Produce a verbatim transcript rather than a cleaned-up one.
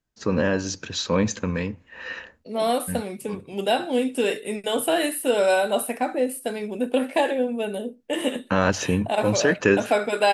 né? As expressões também. Nossa, muito, muda muito. E não só isso, a nossa cabeça também muda pra caramba, né? Ah, sim, A, com fa- a certeza. faculdade